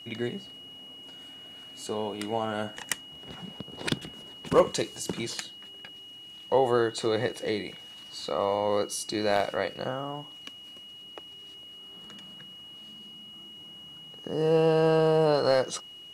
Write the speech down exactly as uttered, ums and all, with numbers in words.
degrees. So you want to rotate this piece over till it hits eighty. So let's do that right now. Yeah, that's